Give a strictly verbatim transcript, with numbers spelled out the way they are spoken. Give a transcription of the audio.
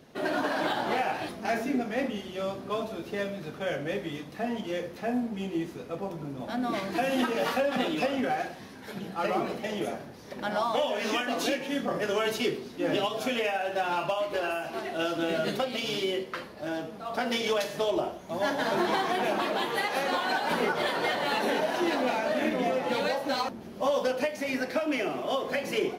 Yeah, I think maybe you go to T M Square, maybe ten year, ten minutes, approximately no, no. ten year, ten, ten yuan, around ten yuan. Oh, it's very cheap. Cheaper. It's very cheap. Yeah. In Australia, uh, about uh, uh, the twenty, uh, twenty U S dollar. Oh. Oh, the taxi is coming. Oh, taxi.